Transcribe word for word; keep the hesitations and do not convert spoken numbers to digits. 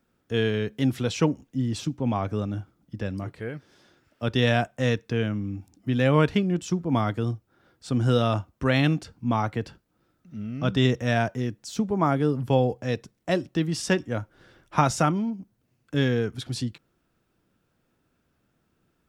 øh, inflation i supermarkederne i Danmark. Okay. Og det er, at øh, vi laver et helt nyt supermarked, som hedder Brand Market. Mm. Og det er et supermarked, hvor at alt det, vi sælger, har samme, øh, hvad skal man sige,